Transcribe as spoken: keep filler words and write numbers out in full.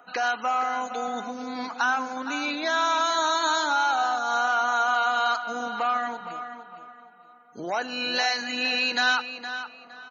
بعضهم أولياء بعض والذين